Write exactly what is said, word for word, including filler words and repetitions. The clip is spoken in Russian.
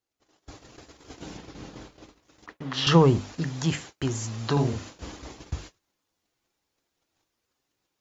джой иди в пизду